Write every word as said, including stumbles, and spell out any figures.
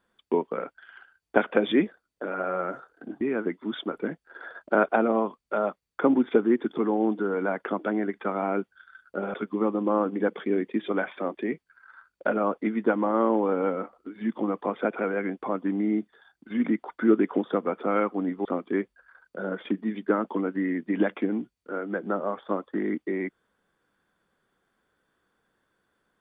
pour euh, partager euh, avec vous ce matin. Euh, alors, euh, comme vous le savez, tout au long de la campagne électorale, euh, notre gouvernement a mis la priorité sur la santé. Alors, évidemment, euh, vu qu'on a passé à travers une pandémie, vu les coupures des conservateurs au niveau santé, euh, c'est évident qu'on a des, des lacunes euh, maintenant en santé et